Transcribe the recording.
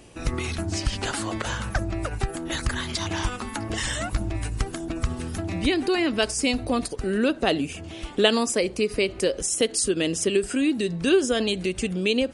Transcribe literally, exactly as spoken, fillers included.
Bientôt un vaccin contre le palu. L'annonce a été faite cette semaine. C'est le fruit de deux années d'études menées